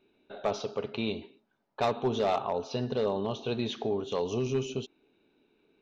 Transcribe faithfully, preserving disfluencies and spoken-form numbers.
passa per aquí: cal posar al centre del nostre discurs els usos socials.